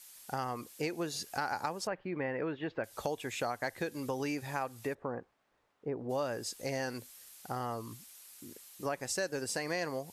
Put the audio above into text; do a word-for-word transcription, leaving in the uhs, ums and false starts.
Um, it was, I, I was like you, man. It was just a culture shock. I couldn't believe how different it was. And um, like I said, they're the same animal.